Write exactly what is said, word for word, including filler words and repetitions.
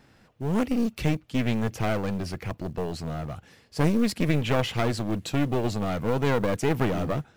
Why did he keep giving the tail-enders a couple of balls and over? So he was giving Josh Hazlewood two balls and over, or thereabouts, every over,